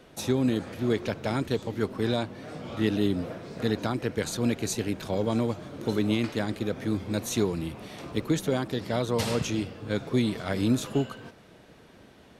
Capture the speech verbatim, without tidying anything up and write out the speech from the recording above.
L'azione più eclatante è proprio quella delle, delle tante persone che si ritrovano, provenienti anche da più nazioni. E questo è anche il caso oggi eh, qui a Innsbruck.